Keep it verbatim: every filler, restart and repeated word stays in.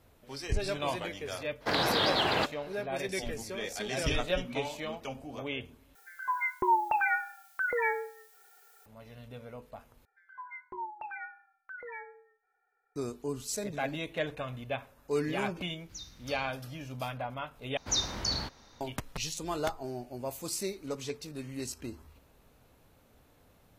Vous avez posé deux questions. Vous avez posé deux questions. La deuxième question, oui. Moi, je ne développe pas. C'est-à-dire quel candidat? Il y a Ping, il y a Guizou Bandama et il y a... Justement, là, on, on va fausser l'objectif de l'U S P.